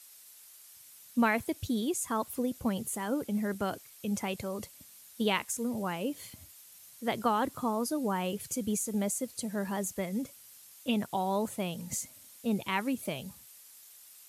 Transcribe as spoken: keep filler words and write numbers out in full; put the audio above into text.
Martha Peace helpfully points out in her book entitled The Excellent Wife that God calls a wife to be submissive to her husband in all things, in everything.